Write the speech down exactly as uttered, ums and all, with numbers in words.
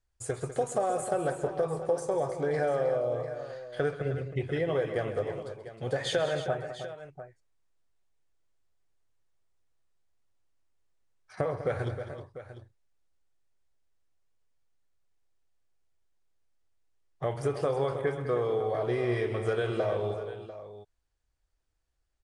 بس في الطاسة أسهل لك، حطها في الطاسة وهتلاقيها خدت من ناحيتين وبقت جامدة برضه، وتحشيها اللي أنت عايزه. اه فعلا. أو بالذات لو هو كبد وعليه موتزاريلا أو